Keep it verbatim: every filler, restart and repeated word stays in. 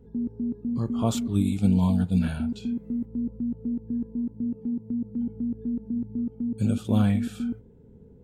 or possibly even longer than that. And if life